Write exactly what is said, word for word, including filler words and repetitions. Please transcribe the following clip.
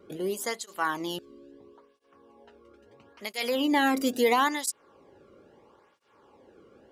Luisa Giovanni. Në Galerinë e Artit Tiranës